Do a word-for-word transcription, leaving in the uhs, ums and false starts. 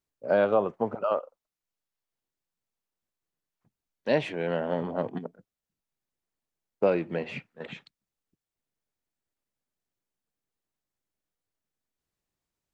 آآ غلط ممكن آه. ماشي ما ما ما طيب ماشي، ماشي.